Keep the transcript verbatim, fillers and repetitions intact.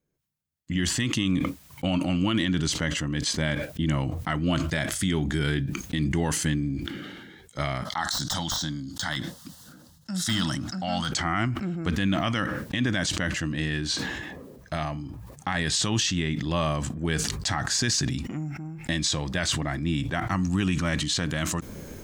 you're thinking on, on one end of the spectrum, it's that, you know, I want that feel good endorphin, uh, oxytocin type mm-hmm. feeling mm-hmm. all the time. Mm-hmm. But then the other end of that spectrum is, um, I associate love with toxicity. Mm-hmm. And so that's what I need. I'm really glad you said that. And for